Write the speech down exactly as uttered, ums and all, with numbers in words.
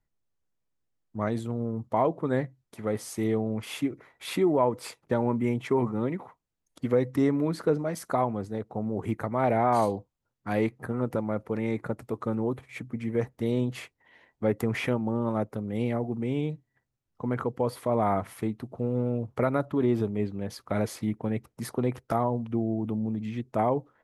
mais um palco, né? Que vai ser um chill, chill out, que é um ambiente orgânico, que vai ter músicas mais calmas, né? Como o Rick Amaral, aí canta, mas porém aí canta tocando outro tipo de vertente. Vai ter um xamã lá também, algo bem, como é que eu posso falar? Feito com para a natureza mesmo, né? Se o cara se conec- desconectar do, do mundo digital